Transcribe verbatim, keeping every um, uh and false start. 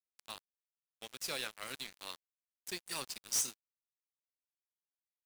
啊，我们教养儿女啊，最要紧的是